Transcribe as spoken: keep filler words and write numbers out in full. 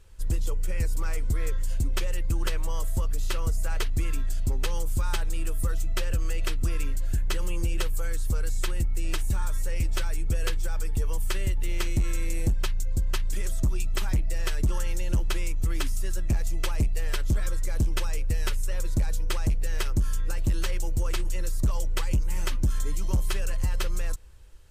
Bitch, your pants might rip. You better do that motherfucking show inside the biddy. Maroon five need a verse, you better make it witty. Then we need a verse for the Swifties. Top say drop, you better drop and give them fifty. Pip squeak, pipe down. You ain't in no big three. Scissor got you white down. Travis got you white down. Savage got you white down. Like your label, boy, you in a scope right now. And you gon' feel the aftermath.